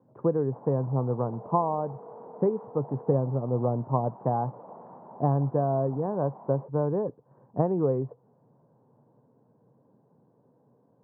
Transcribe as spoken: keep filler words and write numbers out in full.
Twitter is Fans on the Run Pod. Facebook is Fans on the Run Podcast. And, uh, yeah, that's, that's about it. Anyways,